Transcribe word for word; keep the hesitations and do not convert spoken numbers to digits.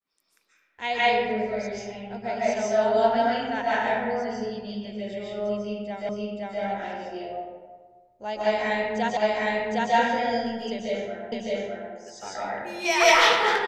I agree with what you're saying. Okay, so while loving that everyone is unique individual, deep down, deep down, I feel like I'm definitely different. different. Sorry. Yeah.